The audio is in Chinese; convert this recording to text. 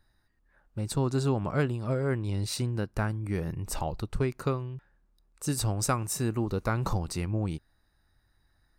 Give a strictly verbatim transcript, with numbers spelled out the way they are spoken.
没错，这是我们二零二二年新的单元草的推坑。自从上次录的单口节目以